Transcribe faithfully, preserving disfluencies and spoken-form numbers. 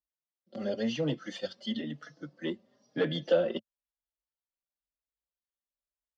Dans les régions les plus fertiles et les plus peuplées, l'habitat est